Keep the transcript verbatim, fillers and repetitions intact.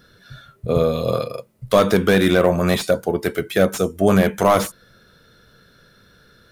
uh, toate berile românești apărute pe piață, bune, proaste,